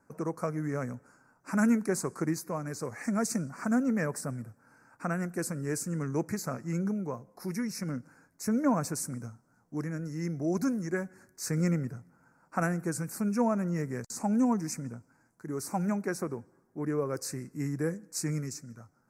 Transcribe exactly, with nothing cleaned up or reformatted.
얻도록 하기 위하여 하나님께서 그리스도 안에서 행하신 하나님의 역사입니다. 하나님께서는 예수님을 높이사 임금과 구주이심을 증명하셨습니다. 우리는 이 모든 일의 증인입니다. 하나님께서는 순종하는 이에게 성령을 주십니다. 그리고 성령께서도 우리와 같이 이 일의 증인이십니다.